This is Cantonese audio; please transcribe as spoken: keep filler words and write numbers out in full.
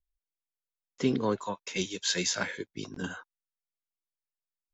啲愛國企業死哂去邊呀